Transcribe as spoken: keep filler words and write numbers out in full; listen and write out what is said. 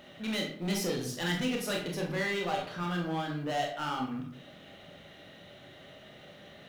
misses, and I think it's like it's a very like common one that um,